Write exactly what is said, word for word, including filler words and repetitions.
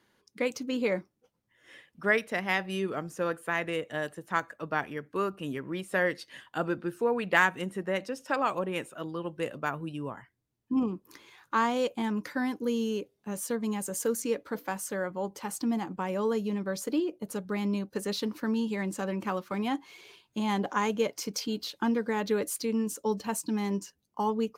Great to be here. Great to have you. I'm so excited uh, to talk about your book and your research. Uh, but before we dive into that, just tell our audience a little bit about who you are. Hmm. I am currently uh, serving as Associate Professor of Old Testament at Biola University. It's a brand new position for me here in Southern California. And I get to teach undergraduate students Old Testament all week